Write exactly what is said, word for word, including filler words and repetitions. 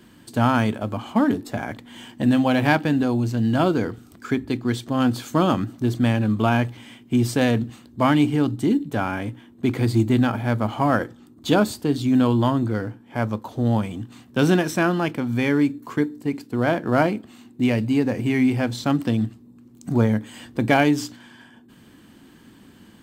died of a heart attack. And then what had happened, though, was another cryptic response from this man in black. He said, Barney Hill did die because he did not have a heart, just as you no longer have a coin. Doesn't it sound like a very cryptic threat, right? The idea that here you have something where the guy's